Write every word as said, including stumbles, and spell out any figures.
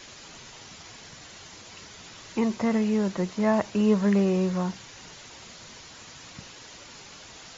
Интервью Дудя и Ивлеева.